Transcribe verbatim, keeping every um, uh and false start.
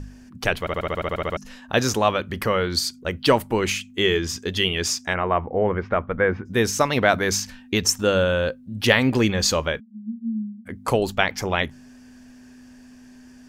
catch my... I just love it because, like, Geoff Bush is a genius, and I love all of his stuff, but there's there's something about this, it's the jangliness of it. It calls back to, like,